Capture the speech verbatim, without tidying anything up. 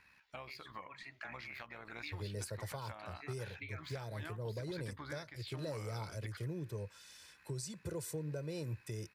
Allora, moi je vais faire des révélations. Che le è stata fatta per doppiare anche il nuovo Bayonetta e che lei ha ritenuto così profondamente